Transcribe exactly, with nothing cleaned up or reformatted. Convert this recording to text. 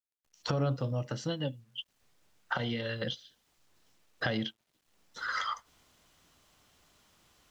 Toronto'nun ortasına ne bulunur? Hayır. Hayır.